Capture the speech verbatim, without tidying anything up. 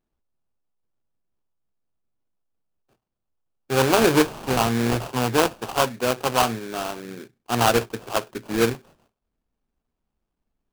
والله بُص، يعني في موضوع الصحاب ده طبعًا آمم، أنا عرفت صحاب كتير